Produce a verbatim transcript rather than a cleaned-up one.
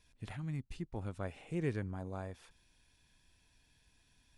Yet how many people have I hated in my life?